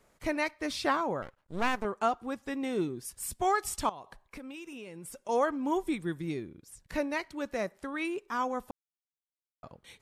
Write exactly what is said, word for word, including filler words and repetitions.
Connect the shower, lather up with the news, sports talk, comedians, or movie reviews. Connect with that three-hour